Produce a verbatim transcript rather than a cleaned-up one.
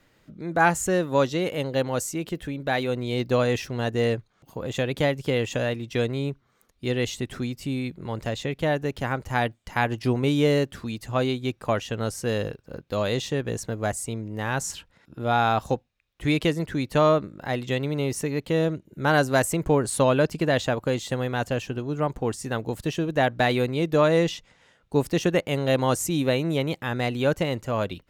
بحث واژه انغماسی که تو این بیانیه داعش اومده، خب اشاره کردی که ارشاد علیجانی یه رشته توییتی منتشر کرده که هم تر ترجمه توییت های یک کارشناس داعشه به اسم وسیم نصر و خب توی یکی از این توییت ها علیجانی می نویسه که من از وسیم پر سوالاتی که در شبکه‌های اجتماعی مطرح شده بود رو هم پرسیدم. گفته شده در بیانیه داعش گفته شده انغماسی و این یعنی عملیات انتحاری.